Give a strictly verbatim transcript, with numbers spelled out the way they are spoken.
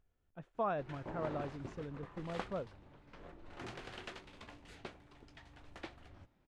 I fired my paralysing cylinder through my cloak.